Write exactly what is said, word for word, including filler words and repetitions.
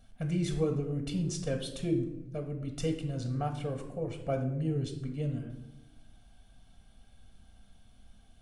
And these were the routine steps too, that would be taken as a matter of course by the merest beginner.